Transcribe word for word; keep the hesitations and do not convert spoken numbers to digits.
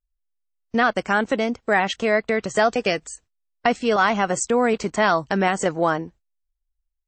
Not the confident, brash character to sell tickets. I feel I have a story to tell, a massive one.